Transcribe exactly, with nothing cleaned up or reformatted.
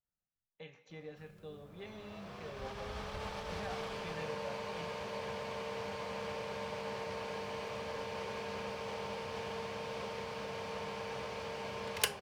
Él quiere hacer todo bien, que de verdad, o sea, que de verdad,